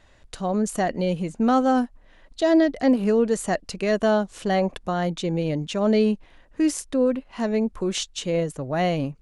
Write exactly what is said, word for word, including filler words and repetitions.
Tom sat near his mother. Janet and Hilda sat together, flanked by Jimmy and Johnny, who stood having pushed chairs away.